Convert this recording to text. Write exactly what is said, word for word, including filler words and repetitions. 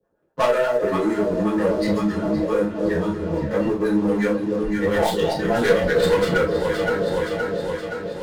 para el mundo